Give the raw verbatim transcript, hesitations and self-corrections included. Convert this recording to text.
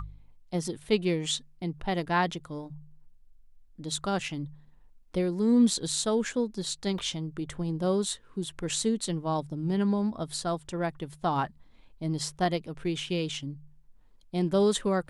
as it figures in pedagogical discussion, there looms a social distinction between those whose pursuits involve the minimum of self-directive thought and aesthetic appreciation, and those who are